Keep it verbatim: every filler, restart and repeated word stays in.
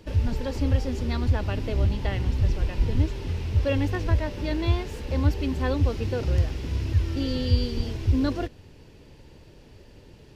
Nosotros siempre os enseñamos la parte bonita de nuestras vacaciones, pero en estas vacaciones hemos pinchado un poquito rueda. Y no porque